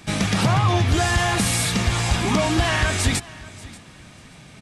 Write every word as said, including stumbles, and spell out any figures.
Hopeless romantic.